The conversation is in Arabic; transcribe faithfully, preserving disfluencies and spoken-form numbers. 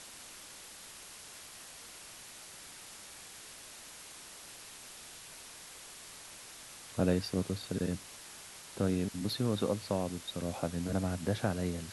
عليه الصلاة والسلام. طيب بصي، هو سؤال صعب بصراحة، لأن أنا ما عداش عليا